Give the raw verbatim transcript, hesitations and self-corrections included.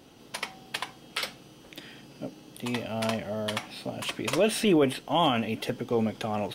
Oh, D I R slash P. Let's see what's on a typical McDonald's.